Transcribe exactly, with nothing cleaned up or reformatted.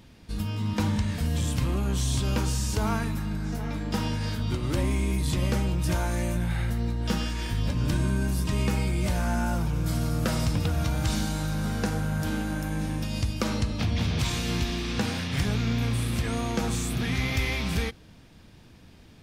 Just push aside the raging tide and lose the alibi. And if you speak the